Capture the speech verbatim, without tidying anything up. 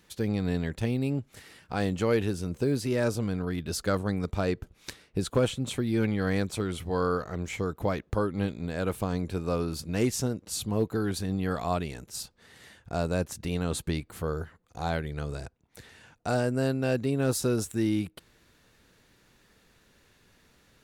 interesting and entertaining. I enjoyed his enthusiasm in rediscovering the pipe. His questions for you and your answers were, I'm sure, quite pertinent and edifying to those nascent smokers in your audience. Uh, that's Dino speak for, I already know that. Uh, and then uh, Dino says the